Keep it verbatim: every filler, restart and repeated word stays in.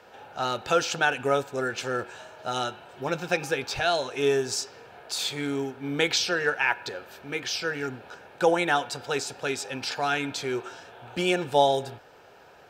Uh, post-traumatic growth literature, uh, one of the things they tell is to make sure you're active, make sure you're going out to place to place and trying to be involved.